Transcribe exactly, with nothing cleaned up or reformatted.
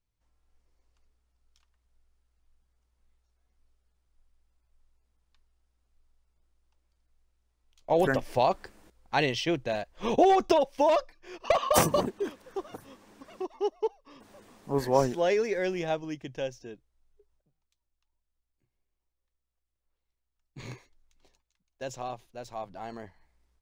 Oh, what the fuck? I didn't shoot that. Oh, what the fuck? It was white. Slightly early, heavily contested. That's Hoff. That's Hoff Dimer.